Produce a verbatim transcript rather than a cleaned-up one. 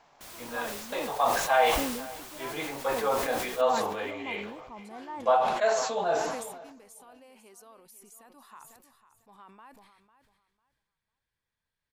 In the state of anxiety, we believe Patriot can be also very real. But as soon as